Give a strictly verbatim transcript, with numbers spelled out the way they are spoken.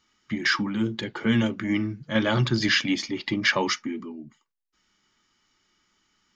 Schauspielschule der Kölner Bühnen erlernte sie schließlich den Schauspielberuf.